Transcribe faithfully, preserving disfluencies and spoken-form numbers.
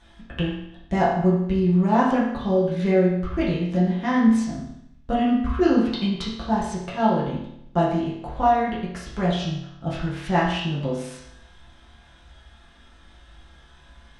that would be rather called very pretty than handsome, but improved into classicality by the acquired expression of her fashionables.